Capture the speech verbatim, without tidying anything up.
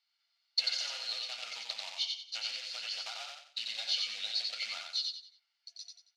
Tres treballadors van resultar morts, tres mil ferits de bala i diversos milers empresonats.